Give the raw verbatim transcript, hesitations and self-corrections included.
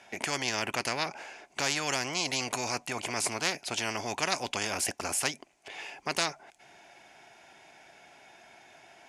興味がある方は概要欄にリンクを貼っておきますので、そちらの方からお問い合わせください。また